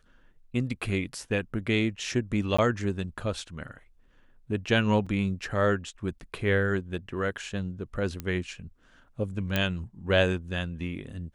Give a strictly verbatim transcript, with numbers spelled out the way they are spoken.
indicates that brigades should be larger than customary, the general being charged with the care, the direction, the preservation of the men rather than the